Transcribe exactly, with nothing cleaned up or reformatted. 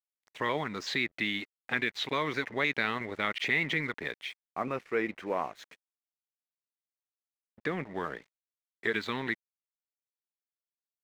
Throw in the C D, and it slows it way down without changing the pitch. I'm afraid to ask. Don't worry. It is only